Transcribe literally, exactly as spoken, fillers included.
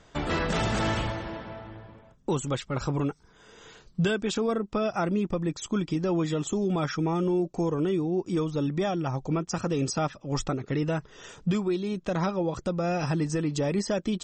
اوس بشپړ خبرونه. د پېښور په آرمي پبلک سکول کې د وژل شوو ماشومانو کورنیو یو ځل بیا له حکومت څخه د انصاف غوښتنه کړې ده. دوی ویلي تر هغه وخته به هلې ځلې جاري ساتي